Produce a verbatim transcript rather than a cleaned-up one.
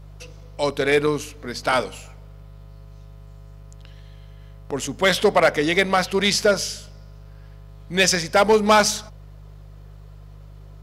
hoteleros prestados. Por supuesto, para que lleguen más turistas, necesitamos más